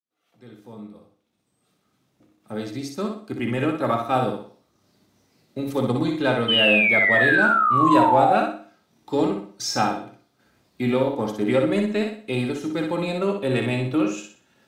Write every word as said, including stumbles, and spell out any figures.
del fondo. ¿Habéis visto? Que primero he trabajado un fondo muy claro de, de acuarela, muy aguada, con sal. Y luego, posteriormente, he ido superponiendo elementos